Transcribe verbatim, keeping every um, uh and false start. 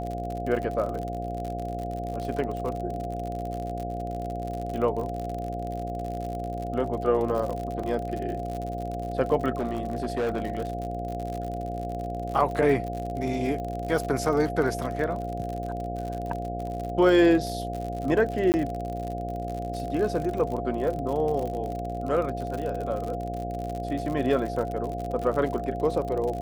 y ver qué tal, ¿eh? A ver si tengo suerte y logro. Luego encontrar una oportunidad que se acople con mis necesidades del inglés. Ah, ok. ¿Ni qué has pensado irte al extranjero? Pues mira que si llega a salir la oportunidad no, no la rechazaría, ¿eh? La verdad. Sí, sí me iría al extranjero a trabajar en cualquier cosa, pero